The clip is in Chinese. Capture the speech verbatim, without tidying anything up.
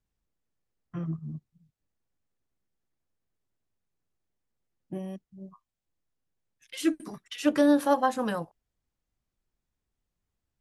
嗯嗯，其实不，其实跟发不发生没有。